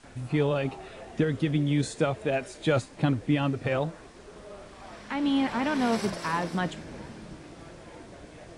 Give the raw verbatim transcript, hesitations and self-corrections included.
You feel like they're giving you stuff that's just kind of beyond the pale? I mean, I don't know if it's as much